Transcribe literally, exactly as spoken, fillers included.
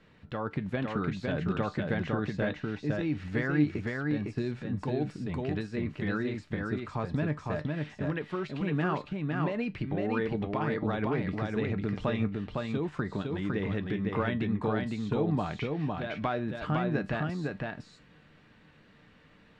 Dark Adventurer, Dark Adventurer set. The Dark Adventurer set, Adventurer set is a very, is a very expensive, expensive gold sync. Gold it is a very expensive cosmetic set. Set. And when it first, came, it out, came out, many people many were able to buy it right away because right away they had been playing, been playing so frequently. So frequently. They had been they grinding, had been grinding so much, so much that by the time that that, time that that